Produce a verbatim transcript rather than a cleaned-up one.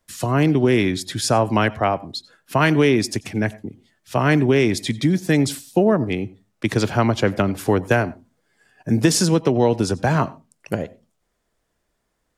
find ways to solve my problems, find ways to connect me, find ways to do things for me because of how much I've done for them. And this is what the world is about. Right.